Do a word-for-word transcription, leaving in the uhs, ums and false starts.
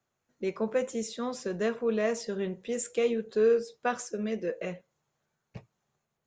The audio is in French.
Les compétitions se déroulaient sur une piste caillouteuse parsemée de haies.